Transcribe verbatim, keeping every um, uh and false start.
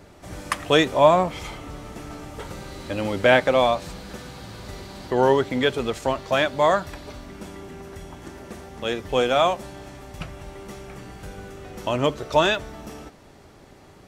plate off, and then we back it off to where we can get to the front clamp bar. Lay the plate out, unhook the clamp,